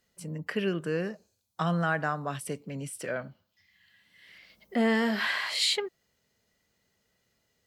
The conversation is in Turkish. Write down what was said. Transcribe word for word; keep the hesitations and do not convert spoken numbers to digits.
kırıldığı anlardan bahsetmeni istiyorum. Eee, şim